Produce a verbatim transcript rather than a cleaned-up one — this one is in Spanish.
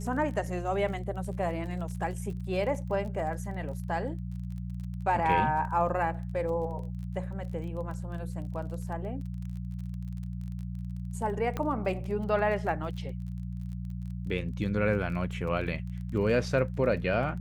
son habitaciones, obviamente no se quedarían en hostal. Si quieres, pueden quedarse en el hostal para okay. ahorrar, pero déjame te digo más o menos en cuánto sale. Saldría como en veintiún dólares la noche. veintiún dólares la noche, vale. Yo voy a estar por allá